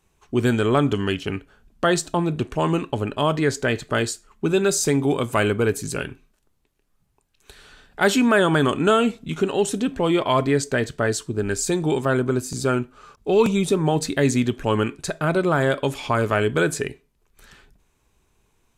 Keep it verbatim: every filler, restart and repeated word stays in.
within the London region based on the deployment of an R D S database within a single availability zone. As you may or may not know, you can also deploy your R D S database within a single availability zone or use a multi-A Z deployment to add a layer of high availability.